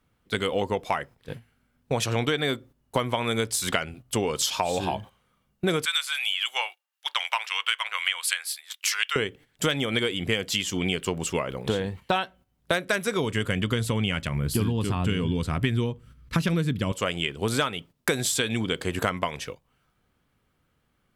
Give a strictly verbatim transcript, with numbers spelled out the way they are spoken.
这个 Oracle Park， 对，哇，小熊队那个官方那个质感做的超好，那个真的是你如果不懂棒球，对棒球没有 sense， 你是绝对，就算你有那个影片的技术，你也做不出来的东西。对，当然，但但这个我觉得可能就跟 Sony 讲的是有落差，就有落差，变成说它相对是比较专业的，或是让你更深入的可以去看棒球。